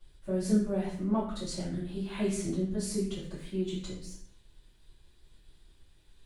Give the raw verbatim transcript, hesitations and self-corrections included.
Frozen Breath mocked at him, and he hastened in pursuit of the fugitives.